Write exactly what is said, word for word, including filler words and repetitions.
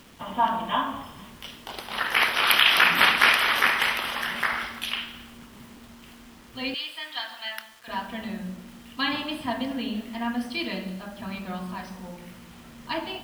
감사합니다. Ladies and gentlemen, good afternoon. My name is Hamin Lee, and I'm a student of Gyeonggi Girls High School. I think